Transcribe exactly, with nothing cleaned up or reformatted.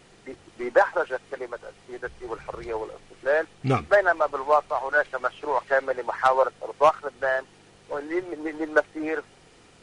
بدحرجة كلمة السيادة والحرية والاستقلال. نعم. بينما بالواقع هناك مشروع كامل لمحاولة إرضاء لبنان للمسير